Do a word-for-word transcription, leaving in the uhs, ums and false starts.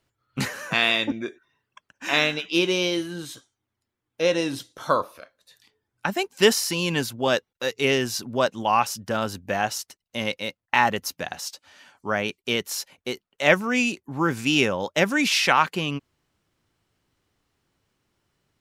and and it is it is perfect. I think this scene is what is what Lost does best at its best, right? It's it every reveal, every shocking